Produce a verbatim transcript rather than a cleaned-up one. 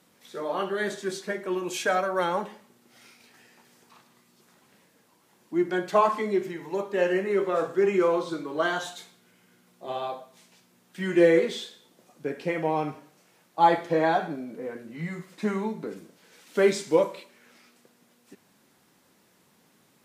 So Andreas, just take a little shot around. We've been talking, if you've looked at any of our videos in the last uh, few days that came on iPad and, and YouTube and Facebook,